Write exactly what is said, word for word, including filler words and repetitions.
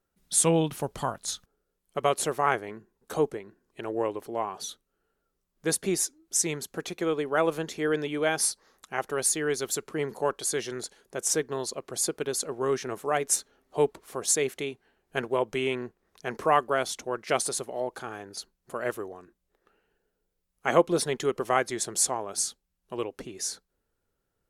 Sold for Parts, about surviving, coping in a world of loss. This piece seems particularly relevant here in the U S after a series of Supreme Court decisions that signals a precipitous erosion of rights, hope for safety and well-being, and progress toward justice of all kinds for everyone. I hope listening to it provides you some solace, a little peace.